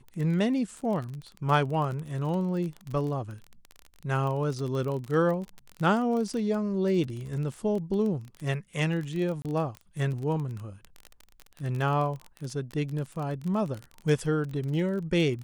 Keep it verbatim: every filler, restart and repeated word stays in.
in many forms, my one and only beloved, now as a little girl, now as a young lady in the full bloom and energy of love and womanhood, and now as a dignified mother with her demure babe